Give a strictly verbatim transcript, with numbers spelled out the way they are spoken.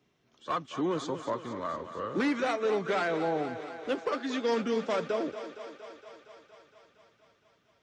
Stop chewing so fucking loud, bro. Leave that little guy alone. What the fuck is you gonna do if I don't?